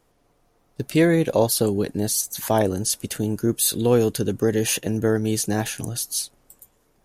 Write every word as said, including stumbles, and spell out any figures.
The period also witnessed violence between groups loyal to the British and Burmese nationalists.